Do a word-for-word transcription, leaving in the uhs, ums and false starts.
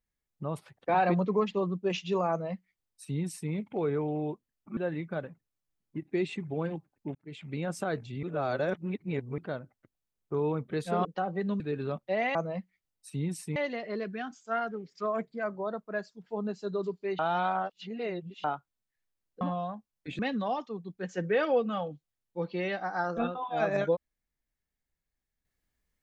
Nossa, que Cara, é peixe. muito gostoso o peixe de lá, né? Sim, sim, pô, eu ali, cara. E peixe bom, é o, o peixe bem assadinho da área. É bonito mesmo, hein, cara. Tô Não, impressionado tá vendo. deles, ó. É, né? Sim, sim. Ele, é- ele é bem assado, só que agora parece que o fornecedor do peixe ah, de, de Aham. Peixe- menor, tu, tu percebeu ou não? Porque a- a- Não, a- as é,